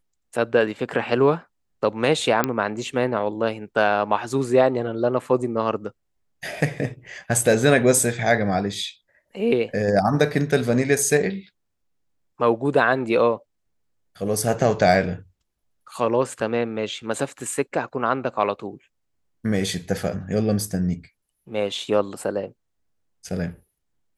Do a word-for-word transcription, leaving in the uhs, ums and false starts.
تصدق دي فكرة حلوة. طب ماشي يا عم، ما عنديش مانع والله. انت محظوظ يعني، انا اللي انا فاضي النهاردة. هستأذنك بس في حاجة معلش. ايه؟ آه، عندك انت الفانيليا السائل؟ موجودة عندي، اه. خلاص هاتها وتعالى. خلاص تمام ماشي، مسافة السكة هكون عندك على طول. ماشي اتفقنا، يلا مستنيك. ماشي، يلا سلام. سلام.